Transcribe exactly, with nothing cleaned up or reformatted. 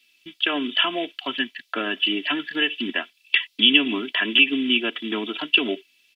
이 점 삼오 퍼센트까지 상승을 했습니다. 이 년물 단기금리 같은 경우도 삼 점 오